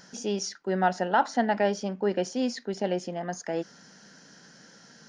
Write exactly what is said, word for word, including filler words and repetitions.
siis, kui ma seal lapsena käisin, kui ka siis, kui seal esinemas käisin.